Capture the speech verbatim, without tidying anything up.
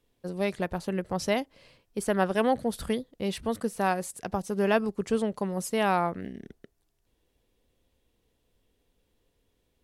Ça se voyait que la personne le pensait. Et ça m'a vraiment construit. Et je pense que ça, à partir de là, beaucoup de choses ont commencé à...